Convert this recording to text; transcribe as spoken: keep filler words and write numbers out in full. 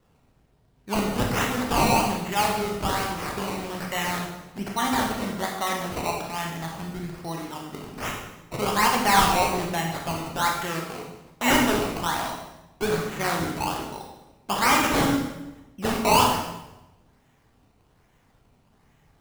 When this is all and Yahoo buying the scene was down, we find out that Brett Gardner was all time in one hundred forty numbers. So having down all the events from Black Durable and the file is very valuable. Behind him, your boss